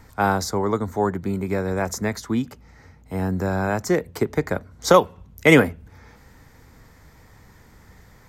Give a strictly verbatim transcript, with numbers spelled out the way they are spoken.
Uh, so we're looking forward to being together. That's next week. And uh, that's it, kit pickup. So anyway,